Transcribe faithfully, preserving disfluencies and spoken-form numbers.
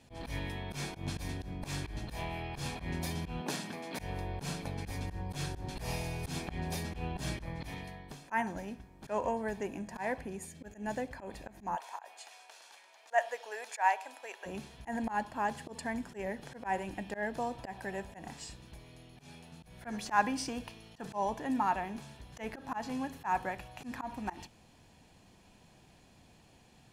Finally, go over the entire piece with another coat of Mod Podge. Let the glue dry completely and the Mod Podge will turn clear, providing a durable, decorative finish. From shabby chic to bold and modern, decoupaging with fabric can complement